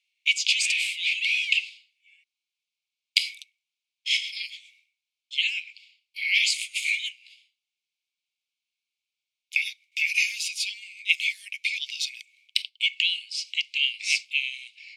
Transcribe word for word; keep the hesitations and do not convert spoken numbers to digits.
It's just a fleeting. Yeah, just for fun. That, that has its own inherent appeal, doesn't it? It does, it does. Uh,